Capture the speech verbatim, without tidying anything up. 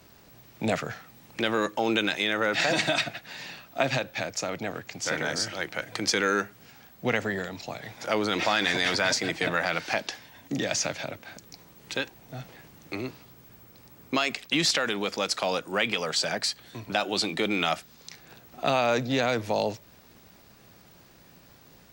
Never. Never owned a... You never had a pet? I've had pets. I would never consider... Very nice. Like pet. Consider... Whatever you're implying. I wasn't implying anything. I was asking if you ever had a pet. Yes, I've had a pet. That's it? Yeah. Mm-hmm. Mike, you started with, let's call it, regular sex. Mm-hmm. That wasn't good enough. Uh, yeah, I evolved